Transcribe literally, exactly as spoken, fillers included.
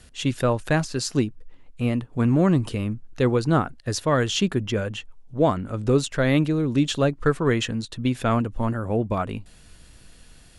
She fell fast asleep, and when morning came, there was not, as far as she could judge, one of those triangular leech-like perforations to be found upon her whole body.